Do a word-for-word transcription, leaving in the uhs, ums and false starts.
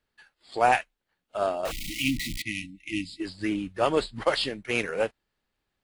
flat uh, inky tin is is the dumbest brush and painter. That